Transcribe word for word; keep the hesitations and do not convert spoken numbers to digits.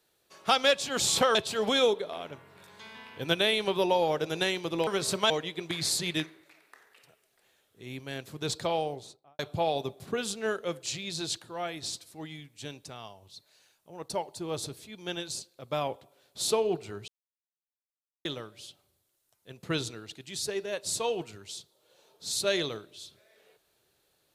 I'm at your service, at your will, God. In the name of the Lord, in the name of the Lord. Lord, you can be seated. Amen. For this cause, I, Paul, the prisoner of Jesus Christ for you Gentiles. I want to talk to us a few minutes about soldiers, sailors, and prisoners. Could you say that? Soldiers, sailors.